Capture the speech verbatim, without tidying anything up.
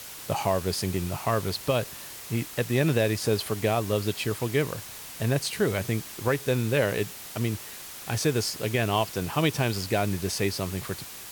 the harvest and getting the harvest. But he, at the end of that, he says, for God loves a cheerful giver. And that's true. I think right then and there, it, I mean, I say this again often, how many times does God need to say something for,